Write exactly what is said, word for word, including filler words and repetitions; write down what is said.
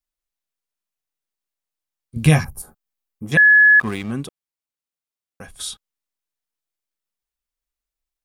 Get. Agreement.